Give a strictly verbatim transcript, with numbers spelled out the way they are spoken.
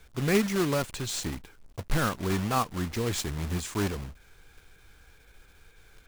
The Major left his seat, apparently not rejoicing in his freedom.